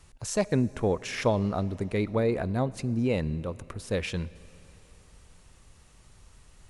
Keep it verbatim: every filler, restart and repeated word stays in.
A second torch shone under the gateway, announcing the end of the procession.